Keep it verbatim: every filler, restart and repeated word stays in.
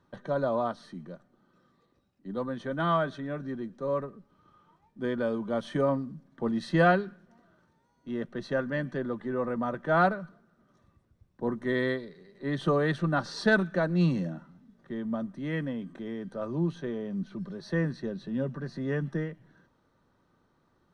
escala básica. Y lo mencionaba el señor director de la educación policial, y especialmente lo quiero remarcar porque eso es una cercanía que mantiene y que traduce en su presencia el señor presidente